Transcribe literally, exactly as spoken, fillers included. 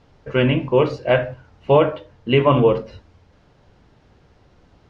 training course at Fort Leavenworth.